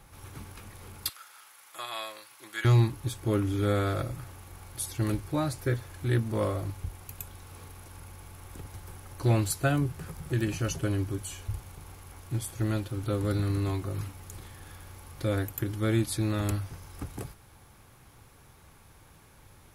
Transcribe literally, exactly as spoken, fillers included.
Уберем, используя инструмент пластырь, либо клон стемп, или еще что-нибудь. Инструментов довольно много. Так, предварительно